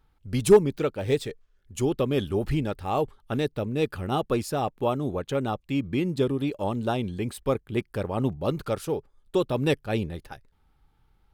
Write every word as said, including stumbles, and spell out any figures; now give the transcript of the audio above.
બીજો મિત્ર કહે છે, જો તમે લોભી ન થાઓ અને તમને ઘણા પૈસા આપવાનું વચન આપતી બિનજરૂરી ઓનલાઈન લિંક્સ પર ક્લિક કરવાનું બંધ કરશો તો તમને કંઈ નહીં થાય.